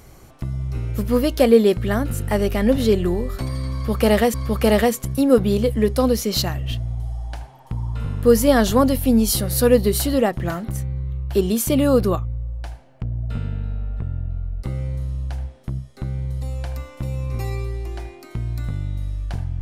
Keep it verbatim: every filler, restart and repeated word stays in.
Vous pouvez caler les plinthes avec un objet lourd pour qu'elles restent, pour qu'elles restent immobiles le temps de séchage. Posez un joint de finition sur le dessus de la plinthe et lissez-le au doigt.